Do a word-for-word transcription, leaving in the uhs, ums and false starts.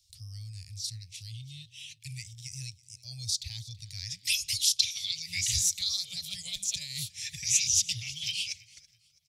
Corona and started drinking it, and they, he like he almost tackled the guy. He's like, no, no, stop! I was like, this is Scott every Wednesday. This yeah, is Scott.